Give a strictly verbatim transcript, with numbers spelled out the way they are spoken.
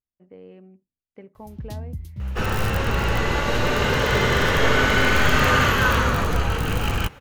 de, del cónclave.